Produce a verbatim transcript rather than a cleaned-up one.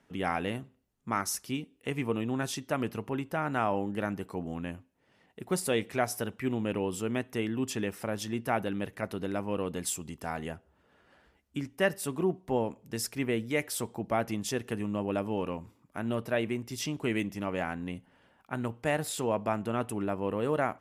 maschi e vivono in una città metropolitana o un grande comune. E questo è il cluster più numeroso e mette in luce le fragilità del mercato del lavoro del Sud Italia. Il terzo gruppo descrive gli ex occupati in cerca di un nuovo lavoro. Hanno tra i venticinque e i ventinove anni. Hanno perso o abbandonato un lavoro e ora